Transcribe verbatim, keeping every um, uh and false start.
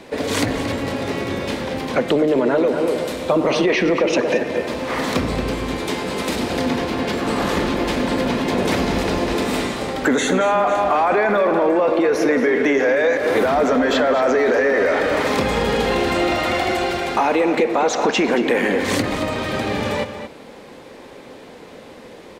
अगर तुम इन्हें मना लो तो हम प्रोसीजर शुरू कर सकते हैं। कृष्णा आर्यन और महुआ की असली बेटी है, राज हमेशा राज ही रहेगा। आर्यन के पास कुछ ही घंटे हैं।